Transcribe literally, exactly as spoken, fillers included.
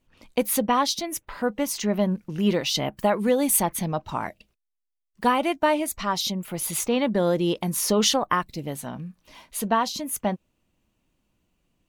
It's Sebastian's purpose-driven leadership that really sets him apart. Guided by his passion for sustainability and social activism, Sebastian spent